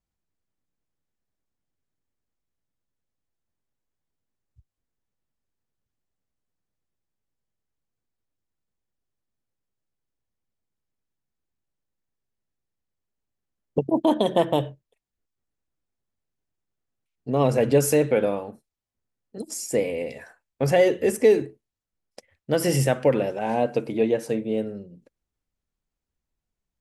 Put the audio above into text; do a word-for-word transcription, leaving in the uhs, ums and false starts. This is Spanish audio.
No, o sea, yo sé, pero no sé. O sea, e- es que no sé si sea por la edad o que yo ya soy bien,